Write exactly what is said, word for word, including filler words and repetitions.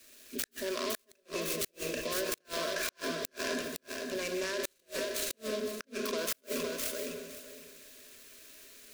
I'm also using ortho cotton thread, and I matched it pretty closely, closely.